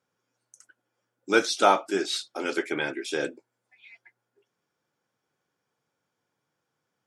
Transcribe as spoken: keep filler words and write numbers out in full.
"Let's stop this," another commander said.